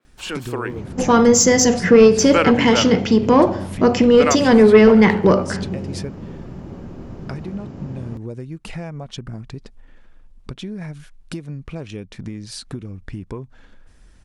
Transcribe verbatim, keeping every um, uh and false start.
Three. Performances of creative better, and passionate people while commuting on a rail network. Eddie said, I do not know whether you care much about it, but you have given pleasure to these good old people.